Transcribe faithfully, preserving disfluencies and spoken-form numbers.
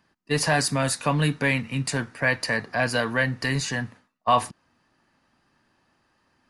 This has most commonly been interpreted as a rendition of